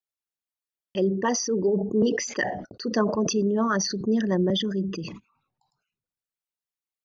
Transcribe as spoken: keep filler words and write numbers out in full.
Elle passe au groupe mixte tout en continuant à soutenir la majorité.